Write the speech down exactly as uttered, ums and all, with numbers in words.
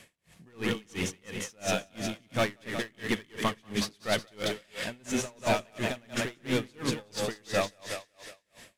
really easy. It's uh, easy. You call your ticket, you give it your function, you subscribe to it. And this is all about if you're going to create new observables for yourself.